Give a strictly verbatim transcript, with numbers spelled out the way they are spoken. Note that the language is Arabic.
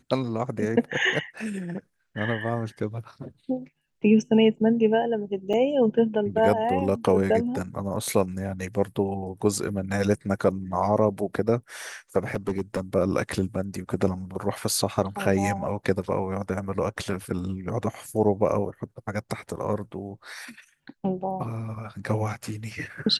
انا لوحدي ايه؟ انا بعمل كده. تجيب صينية مندي بقى لما تتضايق وتفضل بقى بجد والله قاعد قوية جدا. قدامها. انا اصلا يعني برضو جزء من عيلتنا كان عرب وكده، فبحب جدا بقى الاكل البندي وكده. لما بنروح في الصحراء نخيم اه. او كده بقى، ويقعدوا يعملوا اكل في ال... يقعدوا يحفروا بقى ويحطوا حاجات تحت الارض و... الله. آه جوعتيني.